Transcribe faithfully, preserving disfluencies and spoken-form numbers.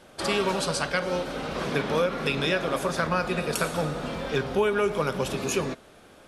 Sí, vamos a sacarlo del poder de inmediato. La Fuerza Armada tiene que estar con el pueblo y con la Constitución.